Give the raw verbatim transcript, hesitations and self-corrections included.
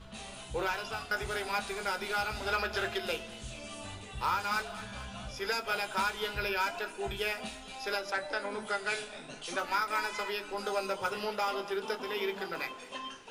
ஒரு அரசாங்க அதிபரை மாற்றுகின்ற அதிகாரம் முதலமைச்சருக்கு இல்லை. ஆனால் சில பல காரியங்களை ஆற்றக்கூடிய சில சட்ட நுணுக்கங்கள் இந்த மாகாண சபையை கொண்டு வந்த பதிமூன்றாவது திருத்தத்திலே இருக்கின்றன.